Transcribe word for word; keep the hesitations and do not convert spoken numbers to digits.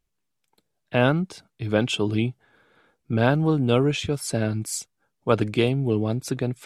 And, eventually, man will nourish your sands, where the game will once again